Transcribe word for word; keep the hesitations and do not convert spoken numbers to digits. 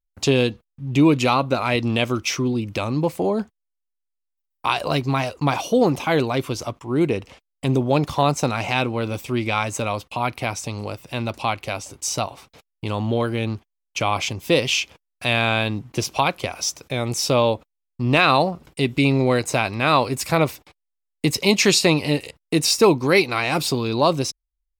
to do a job that I had never truly done before. I like my, my whole entire life was uprooted. And the one constant I had were the three guys that I was podcasting with and the podcast itself, you know, Morgan, Josh, and Fish, and this podcast. And so now, it being where it's at now, it's kind of, it's interesting. It's still great, and I absolutely love this.